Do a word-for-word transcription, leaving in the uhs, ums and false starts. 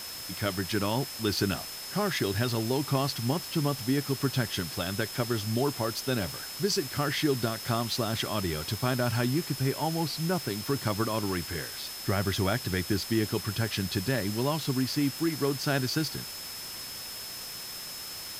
Coverage at all? Listen up. CarShield has a low-cost month-to-month vehicle protection plan that covers more parts than ever. Visit carshield.com slash audio to find out how you can pay almost nothing for covered auto repairs. Drivers who activate this vehicle protection today will also receive free roadside assistance.